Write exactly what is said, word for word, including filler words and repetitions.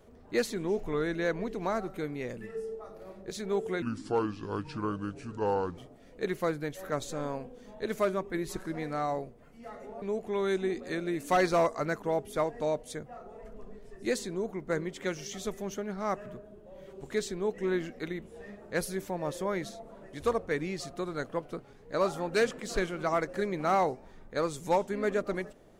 E esse núcleo, ele é muito mais do que o M L. Esse núcleo, ele, ele faz retirar a identidade. Ele faz identificação, ele faz uma perícia criminal. O núcleo, ele, ele faz a, a necrópsia, a autópsia. E esse núcleo permite que a justiça funcione rápido. Porque esse núcleo, ele, ele, essas informações de toda a perícia, toda a necrópsia, elas vão, desde que seja da área criminal, elas voltam imediatamente